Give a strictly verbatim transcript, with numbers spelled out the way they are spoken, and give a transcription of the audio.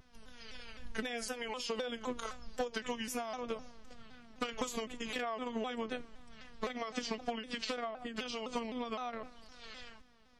kneza Miloša Velikog, poteklog iz naroda, prekosnog i hrabnog vojvode, pragmatičnog političara i državotvornog vladara,